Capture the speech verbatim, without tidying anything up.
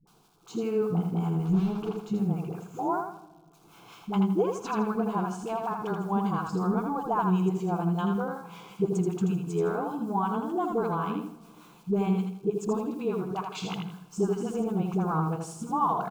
two, and m is negative two, negative four. And this time we're going to have a scale factor of one half. So remember what that means. If you have a number that's in between zero and one on the number line, then it's going to be a reduction. So this is going to make the rhombus smaller.